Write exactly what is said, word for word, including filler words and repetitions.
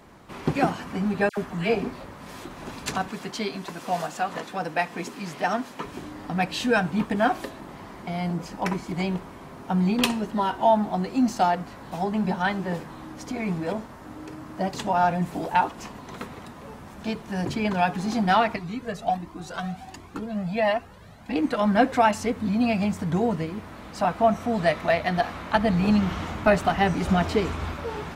Yeah, then we go from there. I put the chair into the car myself, that's why the backrest is down. I make sure I'm deep enough, and obviously then I'm leaning with my arm on the inside, holding behind the steering wheel. That's why I don't fall out. Get the chair in the right position. Now I can leave this on because I'm leaning here, bent arm, no tricep, leaning against the door there, so I can't fall that way, and the other leaning post I have is my chair.